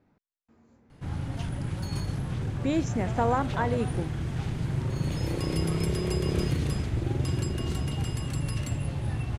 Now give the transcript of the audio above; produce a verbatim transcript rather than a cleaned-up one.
Песня «Салам алейкум».